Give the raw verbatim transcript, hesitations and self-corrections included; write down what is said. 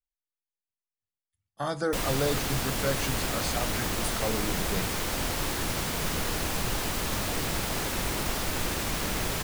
Other alleged imperfections are subject to scholarly debate.